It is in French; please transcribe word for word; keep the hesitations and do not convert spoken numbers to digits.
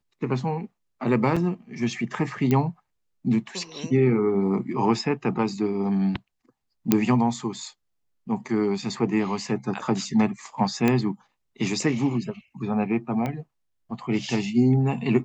toute façon, à la base, je suis très friand de tout ce qui Mhm. est euh, recettes à base de, de viande en sauce. Donc, euh, que ce soit des recettes traditionnelles françaises ou... Et je sais que vous, vous, avez- vous en avez pas mal, entre les tagines et le,